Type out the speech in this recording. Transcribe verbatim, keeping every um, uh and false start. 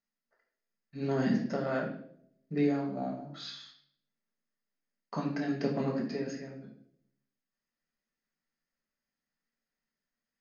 no estar, digamos, contento con lo que estoy haciendo.